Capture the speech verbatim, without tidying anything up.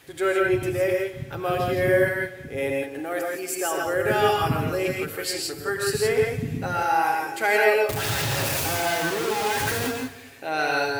For joining me today. I'm out here in northeast Alberta on a lake. We're fishing for perch today. Uh, trying out uh, uh,